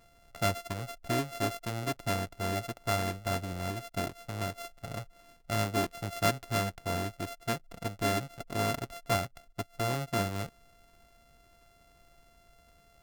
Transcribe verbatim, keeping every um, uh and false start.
Texas pre-existing the territories acquired by the United States of Mexico, and which the said territories restrict, abridge, or express the full enjoyment